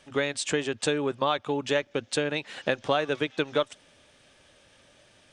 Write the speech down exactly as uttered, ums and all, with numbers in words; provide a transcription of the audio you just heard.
Grant's Treasure two with Michael Jack but turning and Play the Victim got